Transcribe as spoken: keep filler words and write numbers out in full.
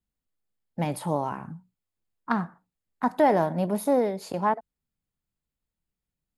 没错啊。啊啊，对了，你不是喜欢